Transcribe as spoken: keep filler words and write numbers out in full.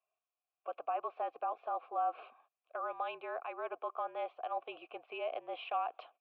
what the Bible says about self-love. A reminder, I wrote a book on this. I don't think you can see it in this shot.